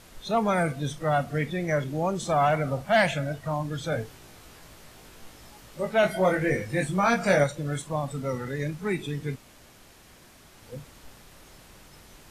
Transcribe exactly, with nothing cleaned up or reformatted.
Someone has described preaching as one side of a passionate conversation. But that's what it is. It's my task and responsibility in preaching to